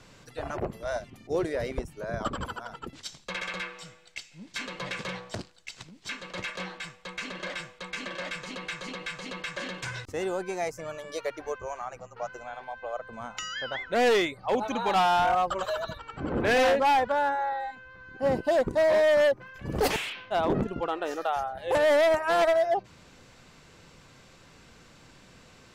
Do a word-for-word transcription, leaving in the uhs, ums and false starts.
என்ன பண்ணுவ ஓடுவே ஐவிஎஸ்ல அப்படின்னா சரி ஓகே गाइस இவன் இங்கே கட்டி போட்டுறோம் நாளைக்கு வந்து பாத்துக்கலாம் நம்ம மாப்ள வரட்டுமா டடா டேய் அவுத்துட்டு போடா டேய் பை பை ஹே ஹே ஹே அவுத்துட்டு போடாண்டா என்னடா